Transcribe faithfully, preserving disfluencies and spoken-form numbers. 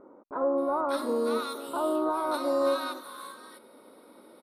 Allahu, Allahu.